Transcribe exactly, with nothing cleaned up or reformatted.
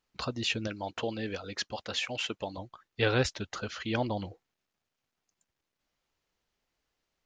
traditionnellement tournés vers l'exportation cependant, et restent très friands d'en eau.